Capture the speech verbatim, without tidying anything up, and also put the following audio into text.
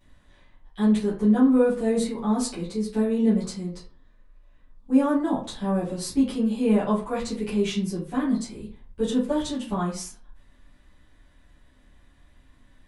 and that the number of those who ask it is very limited. We are not, however, speaking here of gratifications of vanity, but of that advice